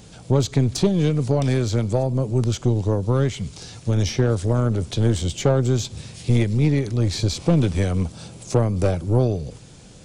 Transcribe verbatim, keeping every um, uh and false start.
was contingent upon his involvement with the school corporation. When the sheriff learned of Tenusa's charges, he immediately suspended him from that role.